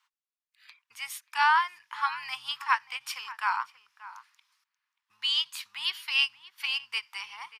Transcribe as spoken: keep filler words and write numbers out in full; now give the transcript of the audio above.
जिसका हम नहीं खाते छिलका, बीज भी फेंक फेंक देते हैं,